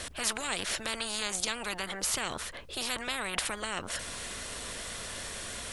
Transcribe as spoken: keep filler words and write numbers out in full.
His wife, many years younger than himself, he had married for love.